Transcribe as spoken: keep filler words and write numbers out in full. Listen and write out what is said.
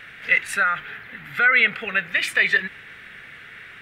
It's uh, very important at this stage.